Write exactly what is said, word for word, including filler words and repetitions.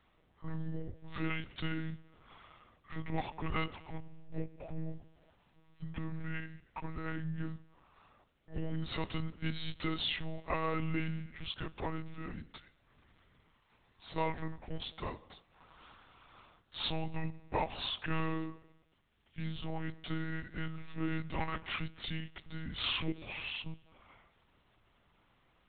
une vérité. Je dois reconnaître beaucoup de mes collègues ont une certaine hésitation à aller jusqu'à parler de vérité. Ça, je le constate. Sans doute parce que ils ont été élevés dans la critique des sources